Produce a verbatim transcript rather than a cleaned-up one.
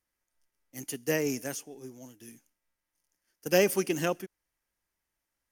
And today, that's what we want to do. Today, if we can help you